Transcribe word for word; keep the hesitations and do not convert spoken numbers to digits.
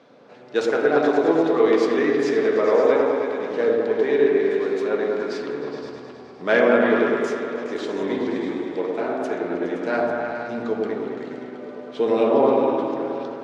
Gli ha scatenato contro i silenzi e le parole di chi ha il potere di influenzare il pensiero. Ma è una violenza che sono libri di un'importanza e di una verità incomprimibili. Sono la nuova cultura.